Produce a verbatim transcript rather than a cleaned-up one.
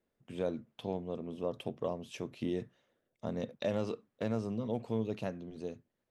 Güzel tohumlarımız var. Toprağımız çok iyi. Hani en az en azından o konuda kendimize